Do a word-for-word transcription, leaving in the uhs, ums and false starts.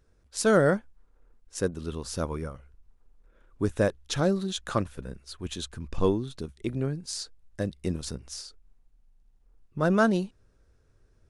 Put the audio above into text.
"Sir," said the little Savoyard, with that childish confidence which is composed of ignorance and innocence, "my money."